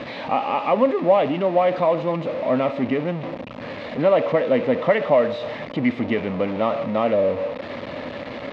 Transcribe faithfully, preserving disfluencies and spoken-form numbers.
I, I wonder why. Do you know why college loans are not forgiven? It's not like credit, like like credit cards can be forgiven, but not not a.